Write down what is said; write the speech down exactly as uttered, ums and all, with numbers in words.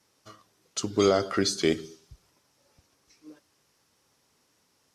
Tubular cristae.